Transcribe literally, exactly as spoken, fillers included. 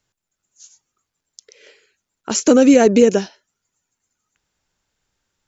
Останови обеда!